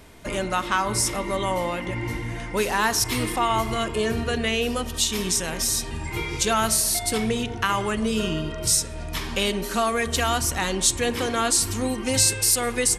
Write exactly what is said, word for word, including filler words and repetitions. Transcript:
In the house of the Lord, we ask you, Father, in the name of Jesus, just to meet our needs. Encourage us and strengthen us through this service